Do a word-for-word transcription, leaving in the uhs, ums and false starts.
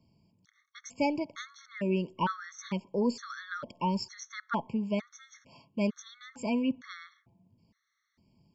Extended engineering hours have also allowed us to step up preventive maintenance and repair.